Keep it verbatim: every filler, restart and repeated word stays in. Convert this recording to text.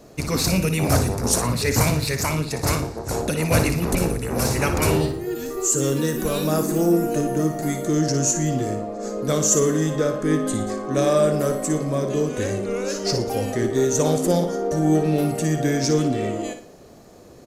Les cochons, donnez-moi des poussins, j'ai faim, j'ai faim, j'ai faim. Donnez-moi des moutons, donnez-moi des lapins. Ce n'est pas ma faute depuis que je suis né. D'un solide appétit, la nature m'a doté. Je croquais des enfants pour mon petit déjeuner.